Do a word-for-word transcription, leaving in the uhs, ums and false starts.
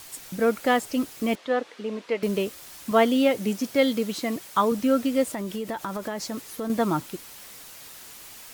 Broadcasting network ലിമിറ്റഡിന്റെ വലിയ digital division ഔദ്യോഗിക സംഗീത അവകാശം സ്വന്തമാക്കി.